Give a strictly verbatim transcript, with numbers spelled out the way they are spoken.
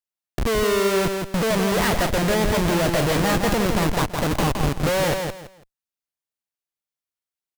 คือเดือนนี้อาจจะเป็นโรคคนเดียวแต่เดือนหน้าก็จะมีการตัดคนออกของโรค